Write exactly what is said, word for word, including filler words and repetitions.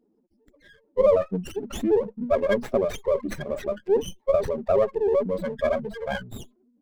Però la construcció de grans telescopis reflectors presentava problemes encara més grans.